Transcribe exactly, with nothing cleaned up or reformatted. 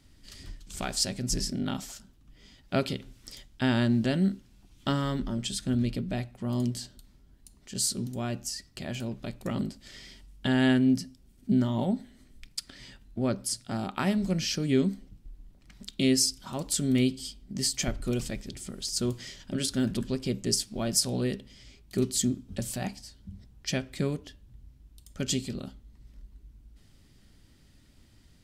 Five seconds is enough. Okay, and then um, I'm just gonna make a background, just a white casual background. And now what uh, I am gonna show you is how to make this trap code effect at first. So I'm just gonna duplicate this white solid, go to effect, trap code, particular.